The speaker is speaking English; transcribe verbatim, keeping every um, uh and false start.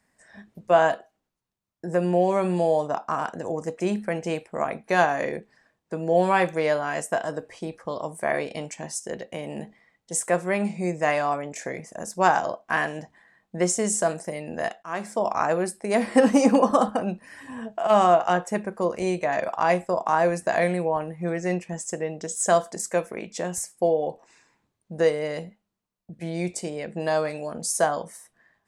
But the more and more that I, or the deeper and deeper I go, the more I realize that other people are very interested in discovering who they are in truth as well. And this is something that I thought I was the only one. Oh, our typical ego. I thought I was the only one who was interested in just self-discovery, just for the beauty of knowing oneself